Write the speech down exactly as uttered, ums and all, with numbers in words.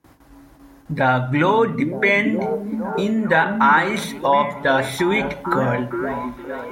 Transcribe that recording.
The glow deepened in the eyes of the sweet girl.